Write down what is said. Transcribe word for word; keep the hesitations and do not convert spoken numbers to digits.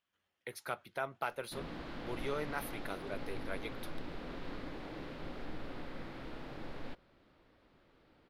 Ex-capitán Patterson murió en África durante el trayecto.